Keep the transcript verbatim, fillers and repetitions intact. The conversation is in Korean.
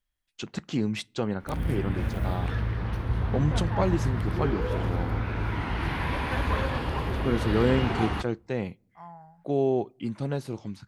좀 특히 음식점이나 카페 이런 데 있잖아. 엄청 빨리 생기고 빨리 없어져. 그래서 여행 계획 짤 때 어. 꼭 인터넷으로 검색